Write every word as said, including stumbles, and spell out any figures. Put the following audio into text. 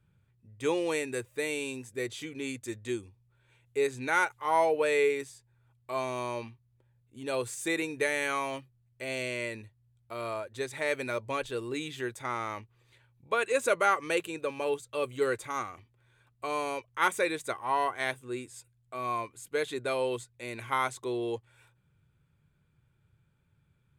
doing the things that you need to do. It's not always, um, you know, sitting down and uh, just having a bunch of leisure time, but it's about making the most of your time. Um, I say this to all athletes, um, especially those in high school.